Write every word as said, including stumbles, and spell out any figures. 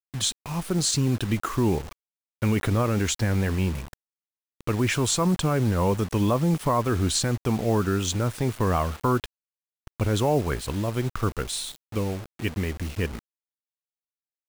often seem to be cruel, and we cannot understand their meaning. But we shall sometime know that the loving Father who sent them orders nothing for our hurt, but has always a loving purpose, though it may be hidden.